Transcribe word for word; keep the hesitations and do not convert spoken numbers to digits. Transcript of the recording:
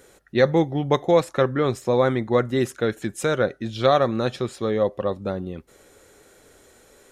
Я был глубоко оскорблен словами гвардейского офицера и с жаром начал свое оправдание.